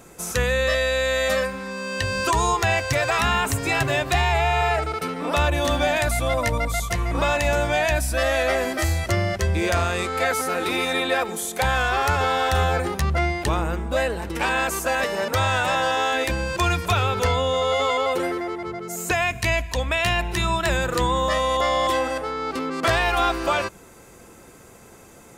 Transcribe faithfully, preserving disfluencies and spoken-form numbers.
Sé, tú me quedaste a deber varios besos, varias veces, y hay que salirle a buscar cuando en la casa ya no hay. Por favor, sé que cometí un error, pero a falta